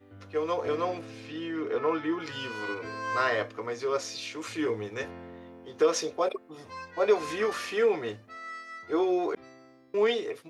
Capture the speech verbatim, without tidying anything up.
Porque eu não, eu não vi, eu não li o livro na época, mas eu assisti o filme, né? Então, assim, quando, quando eu vi o filme, eu muito,